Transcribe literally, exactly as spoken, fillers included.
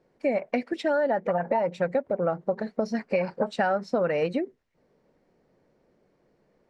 Que he escuchado de la terapia de choque por las pocas cosas que he escuchado sobre ello.